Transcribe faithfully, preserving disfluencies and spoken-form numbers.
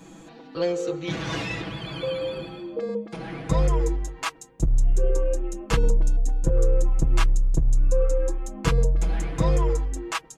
Lança o beat.